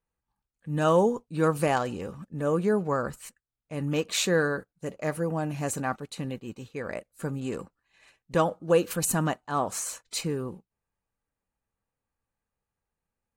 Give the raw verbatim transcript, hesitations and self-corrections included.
know your value, know your worth, and make sure that everyone has an opportunity to hear it from you. Don't wait for someone else to